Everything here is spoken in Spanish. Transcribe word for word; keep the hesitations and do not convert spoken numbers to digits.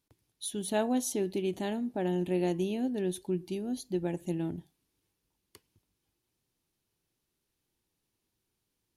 Sus aguas se utilizaron para el regadío de los cultivos de Barcelona.